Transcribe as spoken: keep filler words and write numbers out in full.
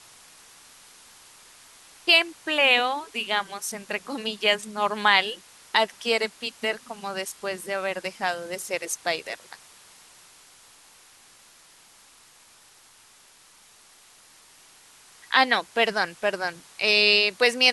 ¿Qué empleo, digamos, entre comillas, normal adquiere Peter como después de haber dejado de ser Spider-Man? Ah, no, perdón, perdón. Eh, pues mientras